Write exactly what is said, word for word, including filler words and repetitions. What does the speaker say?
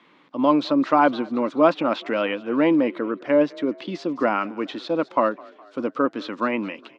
Among some tribes of northwestern Australia, the rainmaker repairs to a piece of ground which is set apart for the purpose of rainmaking.